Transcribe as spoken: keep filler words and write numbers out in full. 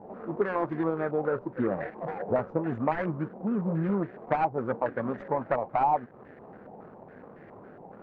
E para o nosso governador Décio Piana. Já somos mais de quinze mil casas e apartamentos contratados